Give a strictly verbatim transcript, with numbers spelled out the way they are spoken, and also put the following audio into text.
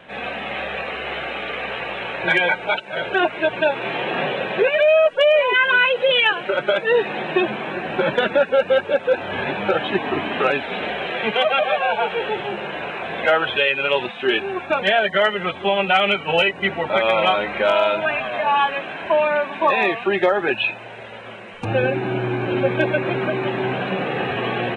Bad idea. Jesus Christ. Garbage day in the middle of the street. Yeah, the garbage was flowing down into the lake. People were picking oh it up. Oh my god. Oh my god, it's horrible. Hey, free garbage.